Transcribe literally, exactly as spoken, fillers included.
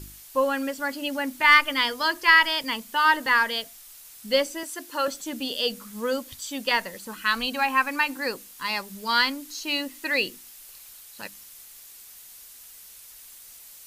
But when Miss Martini went back and I looked at it and I thought about it, this is supposed to be a group together. So how many do I have in my group? I have one, two, three. So I